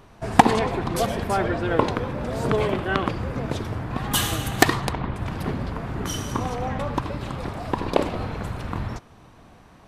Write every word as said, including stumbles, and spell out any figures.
Some extra muscle fibers that are slowing down.